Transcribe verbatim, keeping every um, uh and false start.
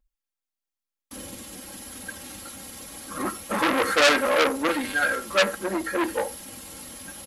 I'm afraid I already know a great many people